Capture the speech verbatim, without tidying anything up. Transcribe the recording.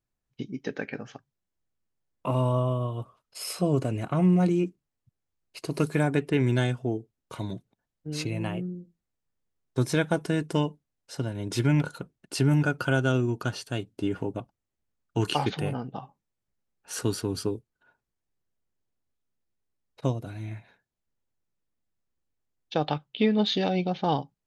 い言ってたけどさ。ああ、そうだね。あんまり人と比べて見ない方かもうーしれない。ん。どちらかというと、そうだね。自分がか、自分が体を動かしたいっていう方が大きあ、くて。そうなんだ。そうそうそう。そうだね。じゃあ、卓球の試合がさ、